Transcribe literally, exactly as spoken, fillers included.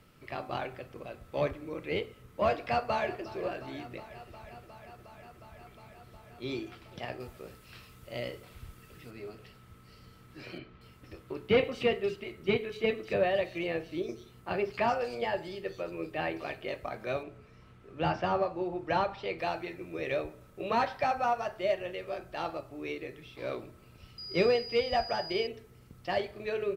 का बाढ़ कतुआ पौज मोरे पौज का बाढ़ कतुआ दी ई जागो को ए जो भी होता o tempo que do desde o tempo que eu era criancinha arriscava minha vida para montar em qualquer pagão, laçava burro bravo, chegava ele no moeirão, o macho cavava a terra, levantava a poeira do chão. Eu entrei lá para dentro, saí com meu